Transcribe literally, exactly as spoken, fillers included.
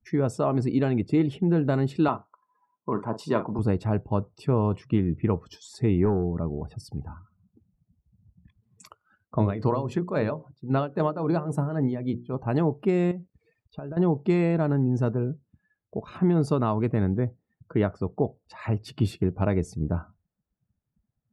추위와 싸우면서 일하는 게 제일 힘들다는 신랑, 오늘 다치지 않고 무사히 잘 버텨주길 빌어주세요 라고 하셨습니다. 건강히 돌아오실 거예요. 집 나갈 때마다 우리가 항상 하는 이야기 있죠. 다녀올게, 잘 다녀올게 라는 인사들 꼭 하면서 나오게 되는데 그 약속 꼭 잘 지키시길 바라겠습니다.